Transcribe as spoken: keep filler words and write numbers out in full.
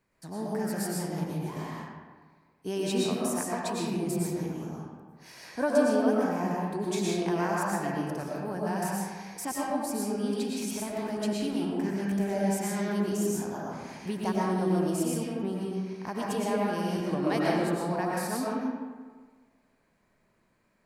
Zvonka zo seba nedá. Jej život sa očividne zmenil. Rodinný lekár, tučný a láskavý Viktor Cuevas sa pokúsil líčiť stratu reči pilienkami, ktoré sám vymyslel, vitamínovými sirupmi a vytieral jej jedlo medom s boraxom